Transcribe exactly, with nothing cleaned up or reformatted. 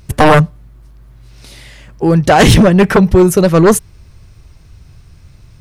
Bauern. Und da ich meine Komposition einfach los